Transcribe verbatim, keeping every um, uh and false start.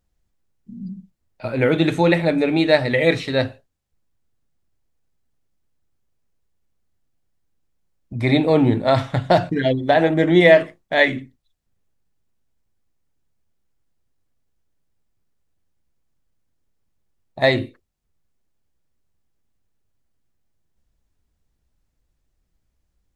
العود اللي فوق اللي احنا بنرميه ده، العرش ده. جرين اونيون اه. ده احنا بنرميه يا اخي، ايوه. ايوه.